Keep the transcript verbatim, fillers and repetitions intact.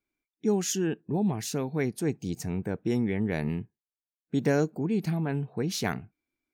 又是罗马社会最底层的边缘人。彼得鼓励他们回想，